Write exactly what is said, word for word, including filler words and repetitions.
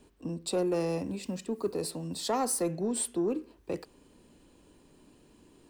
cele, nici nu știu câte sunt, șase gusturi pe